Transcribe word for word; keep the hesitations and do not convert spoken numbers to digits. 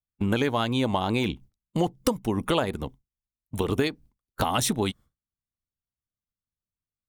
ഇന്നലെ വാങ്ങിയ മാങ്ങയിൽ മൊത്തം പുഴുക്കളായിരുന്നു. വെറുതെ കാശ് പോയി.